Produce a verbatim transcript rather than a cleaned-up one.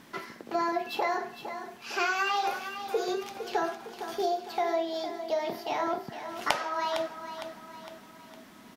Hi, teacher, teacher,